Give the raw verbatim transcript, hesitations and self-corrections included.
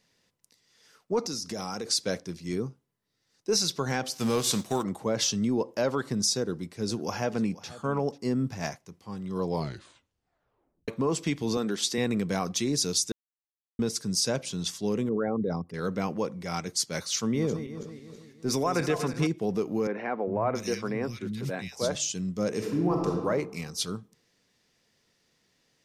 What does God expect of you? This is perhaps the most important question you will ever consider because it will have an eternal impact upon your life. Like most people's understanding about Jesus, there are misconceptions floating around out there about what God expects from you. There's a lot of different people that would have a lot of different answers to that question, but if we want the right answer,